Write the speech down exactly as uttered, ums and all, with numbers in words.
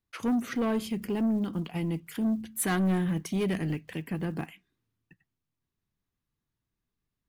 Schrumpfschläuche, Klemmen und eine Crimpzange hat jeder Elektriker dabei.